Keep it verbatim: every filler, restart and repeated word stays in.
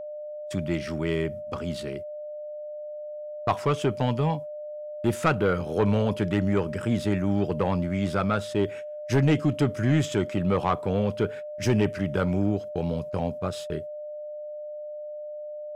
sous des jouets brisés. Parfois, cependant, des fadeurs remontent des murs gris et lourds d'ennuis amassés. Je n'écoute plus ce qu'ils me racontent, je n'ai plus d'amour pour mon temps passé.